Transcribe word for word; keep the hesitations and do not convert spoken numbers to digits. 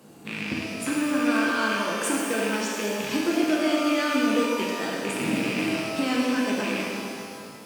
様々あの腐っておりまして、ヘトヘトで部屋に戻ってきたらですね、部屋の中が